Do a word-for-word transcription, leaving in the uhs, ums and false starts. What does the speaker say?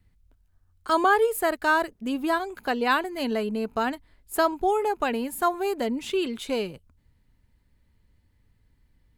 અમારી સરકાર દિવ્યાંગ કલ્યાણને લઈને પણ સંપૂર્ણપણે સંવેદનશીલ છે.